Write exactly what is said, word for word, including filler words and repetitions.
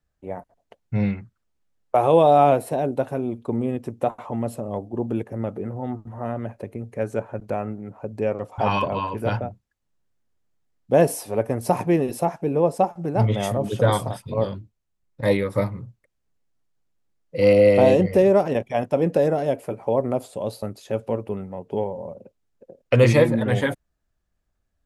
يعني. امم. فهو سأل، دخل الكوميونتي بتاعهم مثلا او الجروب اللي كان ما بينهم، ها محتاجين كذا، حد عن حد يعرف حد اه او اه كده. ف فاهم. بس فلكن صاحبي صاحبي اللي هو صاحبي لا ما مش يعرفش بتاع اصلا اصلا الحوار. اه. ايوه فاهم. فانت آه. ايه رأيك يعني؟ طب انت ايه رأيك في الحوار نفسه اصلا؟ انت شايف برضو الموضوع انا في شايف انا منه؟ شايف